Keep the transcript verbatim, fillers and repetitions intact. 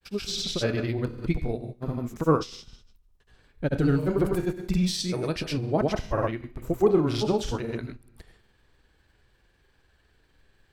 society where the people come first. At the November fifth D C election watch party, before the results were in,